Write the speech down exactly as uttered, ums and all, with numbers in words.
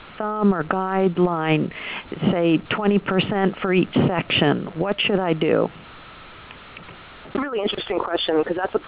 thumb or guideline, say twenty percent for each section, what should I do? It's a really interesting question because that's a